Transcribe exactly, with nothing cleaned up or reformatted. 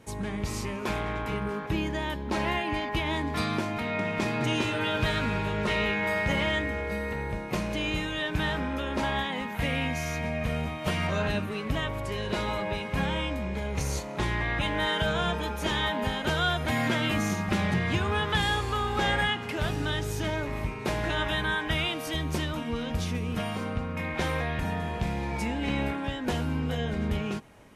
myself, it will be that way again. Do you remember me then? Do you remember my face? Or have we left it all behind us in that other time, that other place? You remember when I cut myself, carving our names into a tree? Do you remember me?